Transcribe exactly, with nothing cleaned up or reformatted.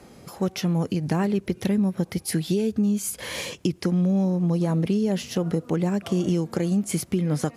Хочемо і далі підтримувати цю єдність, і тому моя мрія, щоб поляки і українці спільно